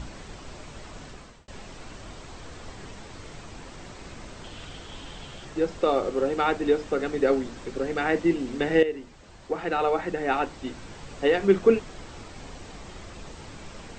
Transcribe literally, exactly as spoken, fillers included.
يا اسطى ابراهيم عادل يا اسطى جامد قوي. ابراهيم عادل مهاري، واحد على واحد هيعدي، هيعمل كل